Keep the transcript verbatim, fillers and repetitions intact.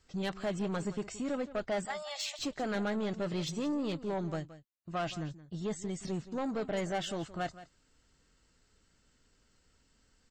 Необходимо зафиксировать показания счетчика на момент повреждения пломбы. Важно, если срыв пломбы произошел в квартире.